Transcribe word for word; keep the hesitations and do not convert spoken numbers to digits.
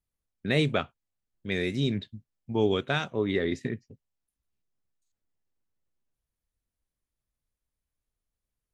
Neiva, Medellín, Bogotá o Villavicencio.